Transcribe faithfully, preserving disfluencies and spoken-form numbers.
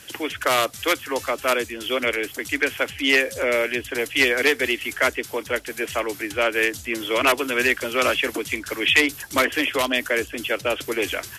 spus ca toți locatarii din zonele respective să fie, uh, să le fie reverificate contracte de salubrizare din zonă, având în vedere că în zona cel puțin Cărușei mai sunt și oameni care sunt certați cu legea.